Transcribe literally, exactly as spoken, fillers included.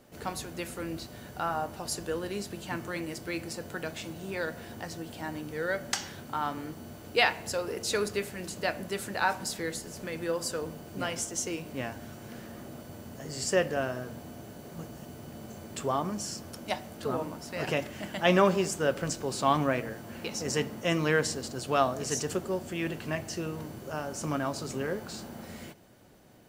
comes with different uh, possibilities. We can't bring as big as a production here as we can in Europe. Um, yeah, so it shows different different atmospheres. It's maybe also yeah. nice to see. Yeah. As you said, uh, Tuomas? Yeah, Tuomas, yeah. Okay. I know he's the principal songwriter. Yes. Is it, and lyricist as well. Yes. Is it difficult for you to connect to uh, someone else's lyrics?